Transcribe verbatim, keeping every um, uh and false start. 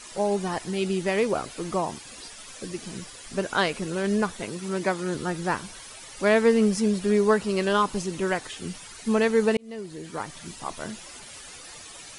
All that may be very well for goblins, said the king, but I can learn nothing from a government like that, where everything seems to be working in an opposite direction from what everybody knows is right and proper.